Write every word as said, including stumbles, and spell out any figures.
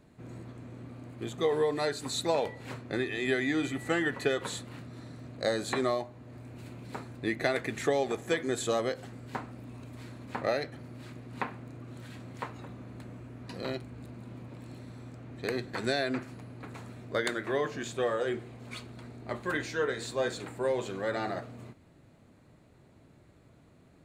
Just go real nice and slow, and you know, use your fingertips as you know. You kind of control the thickness of it, right? Okay. Okay, and then, like in the grocery store, they, I'm pretty sure they slice it frozen right on a